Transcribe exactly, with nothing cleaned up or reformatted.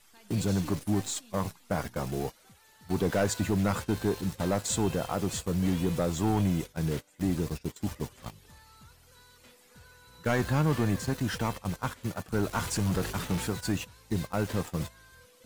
in seinem Geburtsort Bergamo, wo der geistlich Umnachtete im Palazzo der Adelsfamilie Basoni eine pflegerische Zuflucht fand. Gaetano Donizetti starb am achten April achtzehnhundertachtundvierzig im Alter von